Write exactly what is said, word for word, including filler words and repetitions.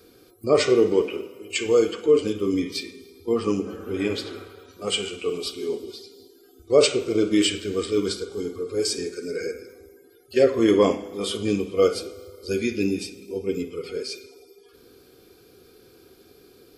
Нашу роботу відчувають в кожній домівці, в кожному підприємстві нашої Житомирської області. Важко перебільшити важливість такої професії, як енергетик. Дякую вам за сумлінну працю, за відданість в обраній професії.